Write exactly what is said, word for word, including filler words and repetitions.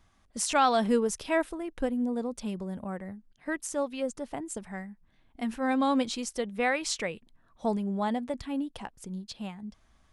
Estrella, who was carefully putting the little table in order, heard Sylvia's defense of her, and for a moment she stood very straight, holding one of the tiny cups in each hand.